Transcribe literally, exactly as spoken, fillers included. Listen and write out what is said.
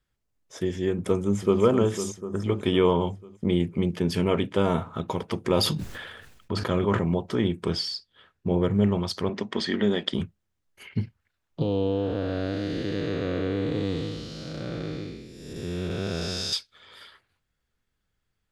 Sí, sí, entonces, pues bueno, es, es lo que yo, mi, mi intención ahorita a corto plazo, buscar algo remoto y pues moverme lo más pronto posible de aquí.